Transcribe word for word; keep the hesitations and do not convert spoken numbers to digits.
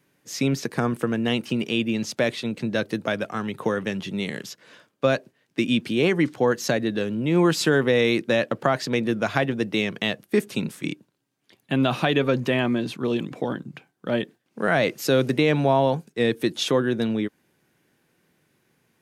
seems to come from a nineteen eighty inspection conducted by the Army Corps of Engineers. But the E P A report cited a newer survey that approximated the height of the dam at fifteen feet. And the height of a dam is really important, right? Right. So the dam wall, if it's shorter than we